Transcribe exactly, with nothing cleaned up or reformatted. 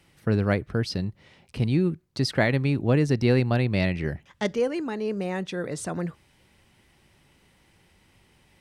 for the right person. Can you describe to me, what is a daily money manager? A daily money manager is someone who